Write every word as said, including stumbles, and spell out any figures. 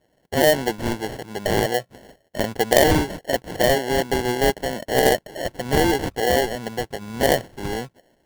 and the Jesus in the Bible. And today's episode we'll be looking at a familiar story in the book of Matthew,